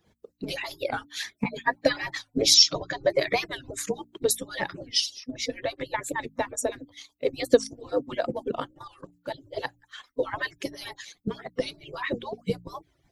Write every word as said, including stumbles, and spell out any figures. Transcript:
دي حقيقة. يعني حتى مش هو كان بادئ راب المفروض، بس هو لأ مش مش الراب اللي عارفين عليه بتاع مثلا أبي يوسف وأبو الأنوار والكلام ده، لأ هو عمل كده نوع تاني لوحده، هيب هوب